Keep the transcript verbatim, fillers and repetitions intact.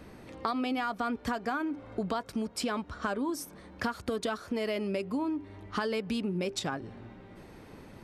ամենավանդական ու բաթմությամբ հարուստ քաղտոջախներեն մեգուն Հալեբի մեջալ։